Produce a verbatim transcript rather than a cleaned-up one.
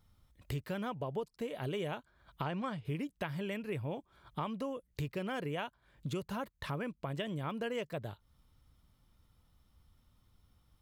ᱴᱷᱤᱠᱟᱹᱱᱟ ᱵᱟᱵᱚᱫᱛᱮ ᱟᱞᱮᱭᱟᱜ ᱟᱭᱢᱟ ᱦᱤᱲᱤᱡ ᱛᱟᱦᱮᱸ ᱞᱮᱱ ᱨᱮᱦᱚᱸ ᱟᱢ ᱫᱚ ᱴᱷᱤᱠᱟᱹᱱᱟ ᱨᱮᱭᱟᱜ ᱡᱚᱛᱷᱟᱛ ᱴᱷᱟᱶᱮᱢ ᱯᱟᱸᱡᱟ ᱧᱟᱢ ᱫᱟᱲᱮ ᱟᱠᱟᱫᱟ ᱾